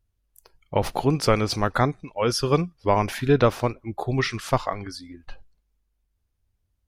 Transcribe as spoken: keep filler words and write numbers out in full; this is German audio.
Aufgrund seines markanten Äußeren waren viele davon im komischen Fach angesiedelt.